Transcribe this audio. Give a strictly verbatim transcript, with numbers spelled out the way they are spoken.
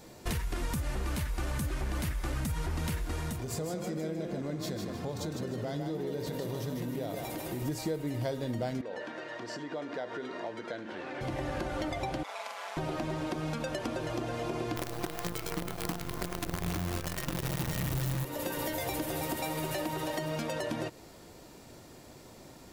The seventh Senior India Convention, hosted by the Bangalore Real Estate Association India, is this year being held in Bangalore, the Silicon capital of the country.